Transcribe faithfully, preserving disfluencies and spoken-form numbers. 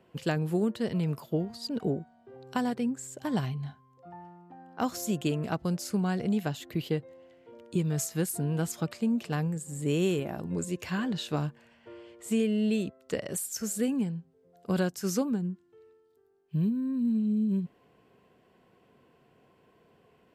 lang wohnte in dem großen O, allerdings alleine. Auch sie ging ab und zu mal in die Waschküche. Ihr müsst wissen, dass Frau Klinklang sehr musikalisch war. Sie liebte es zu singen oder zu summen. Hm.